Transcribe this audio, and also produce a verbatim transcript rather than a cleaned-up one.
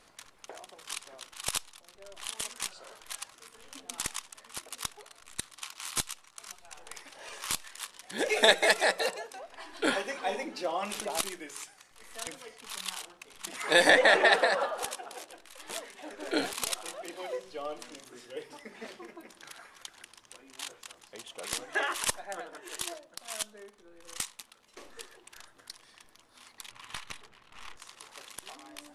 I think I think John should see this. It sounds like people not working. People think John sees this, right? Are you struggling? I'm very familiar with it.